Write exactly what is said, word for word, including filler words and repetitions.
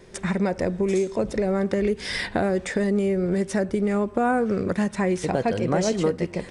წარმატებული იყო წლევანდელი ჩვენი მეცადინეობა, რაც აისახა კიდევაც შედეგებს.